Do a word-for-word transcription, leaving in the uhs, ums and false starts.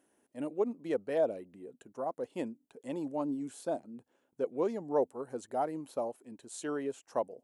And it wouldn't be a bad idea to drop a hint to anyone you send that William Roper has got himself into serious trouble.